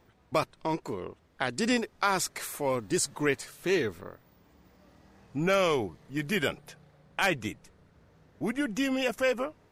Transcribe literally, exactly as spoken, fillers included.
But, Uncle, I didn't ask for this great favor. No, you didn't. I did. Would you do me a favor?